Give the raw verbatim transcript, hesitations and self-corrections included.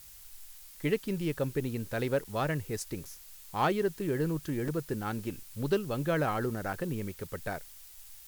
கிழக்கிந்திய கம்பெனியின் தலைவர் வாரன் ஹேஸ்டிங்ஸ் ஆயிரத்து எழுநூற்று எழுபத்து நான்கில் முதல் வங்காள ஆளுநராக நியமிக்கப்பட்டார்.